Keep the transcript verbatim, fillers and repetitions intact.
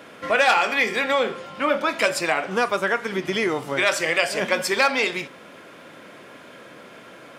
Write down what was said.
Pará, Andrés, no, no, no me puedes cancelar. No, para sacarte el vitiligo fue. Gracias, gracias. Cancelame el vitiligo.